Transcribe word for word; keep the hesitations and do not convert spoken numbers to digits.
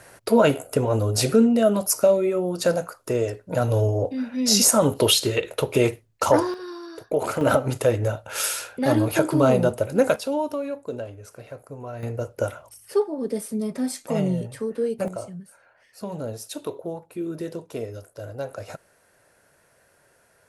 とは言っても、あの、自分であの、使う用じゃなくて、あの、うんうん。資産として時計買っとあこうかな、みたいな、あ、なあの、るほひゃくまん円だっど。たら、なんかちょうど良くないですか？ ひゃく 万円だったら。そうですね。確えかにちえ、ょうどいいかなんか、もしれません。そうなんです。ちょっと高級腕時計だったら、なんか